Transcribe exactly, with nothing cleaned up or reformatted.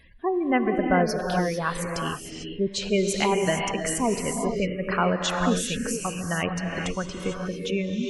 I remember the buzz of curiosity which his advent excited within the college precincts on the night of the twenty-fifth of June.